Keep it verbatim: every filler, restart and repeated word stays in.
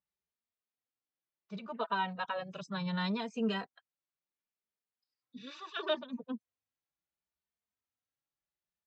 Jadi gue bakalan bakalan terus nanya-nanya sih, nggak